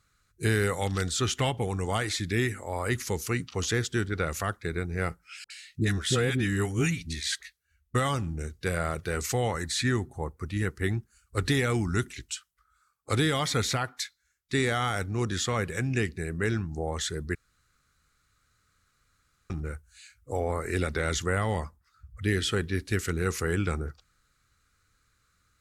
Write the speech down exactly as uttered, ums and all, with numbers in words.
øh, og man så stopper undervejs i det, og ikke får fri proces, det er det, der er fakta i den her, jamen så er det juridisk børnene, der, der får et girokort på de her penge, og det er ulykkeligt. Og det jeg også har sagt, det er, at nu er det så et anliggende mellem vores og, eller deres værger, og det er så i det tilfælde her forældrene.